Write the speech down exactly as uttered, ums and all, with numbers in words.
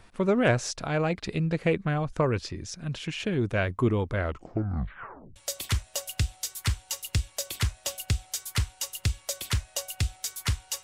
For the rest, I like to indicate my authorities and to show their good or bad qualities.